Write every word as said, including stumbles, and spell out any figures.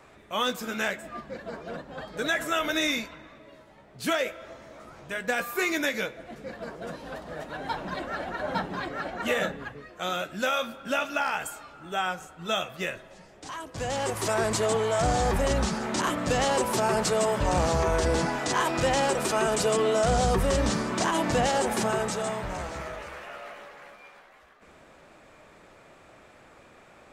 On to the next. The next nominee, Drake. That, that singing nigga. Yeah. Uh, love, love lies. Lies, love, yeah. I better find your loving. I better find your heart. I better find your loving. I better find your heart.